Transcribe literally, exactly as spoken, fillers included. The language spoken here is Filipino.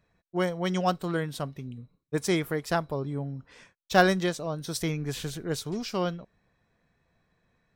when when you want to learn something new. Let's say, for example, yung challenges on sustaining this res- resolution